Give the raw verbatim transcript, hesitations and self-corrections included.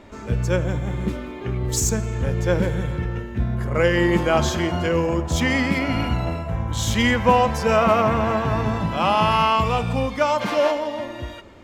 Better, все better, край нашите очи живота. Ала когато